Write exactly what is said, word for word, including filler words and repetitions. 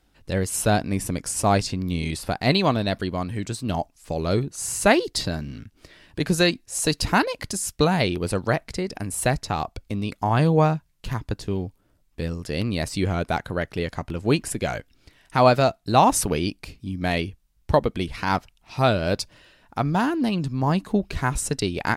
There is certainly some exciting news for anyone and everyone who does not follow Satan, because a satanic display was erected and set up in the Iowa Capitol building. Yes, you heard that correctly a couple of weeks ago. However, last week, you may probably have heard, a man named Michael Cassidy